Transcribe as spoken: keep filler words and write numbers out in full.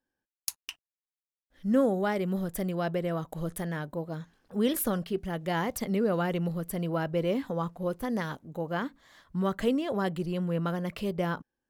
Nũũ warĩ mũhotani wa mbere wa kũhotana ngoga? Wilson Kiplagat niwe warĩ mũhotani wa mbere wa kũhotana ngoga mwaka-inĩ wa ngiri ĩmwe magana kenda